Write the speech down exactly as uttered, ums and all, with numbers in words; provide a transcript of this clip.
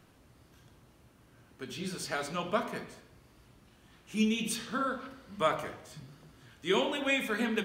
But Jesus has no bucket. He needs her bucket. The only way for him to